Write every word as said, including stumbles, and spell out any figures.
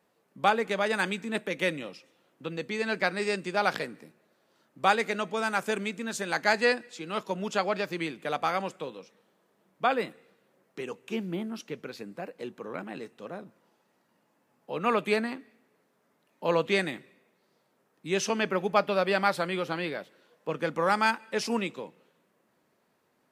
Vale que vayan a mítines pequeños, donde piden el carnet de identidad a la gente. Vale que no puedan hacer mítines en la calle si no es con mucha Guardia Civil, que la pagamos todos. Vale, pero qué menos que presentar el programa electoral. O no lo tiene, o lo tiene. Y eso me preocupa todavía más, amigos y amigas, porque el programa es único.